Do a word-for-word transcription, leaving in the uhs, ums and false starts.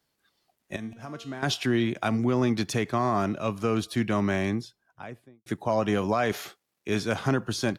and how much mastery I'm willing to take on of those two domains, I think the quality of life is one hundred percent